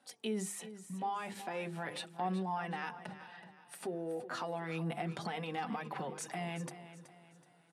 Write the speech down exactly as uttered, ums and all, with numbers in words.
is my favourite online app for colouring and planning out my quilts, and